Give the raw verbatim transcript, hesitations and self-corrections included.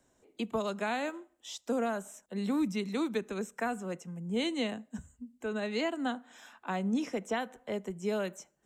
И полагаем, что раз люди любят высказывать мнение, то, наверное, они хотят это делать